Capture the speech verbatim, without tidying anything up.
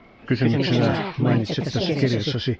Kysymyksenä mainitsit tässä kirjassasi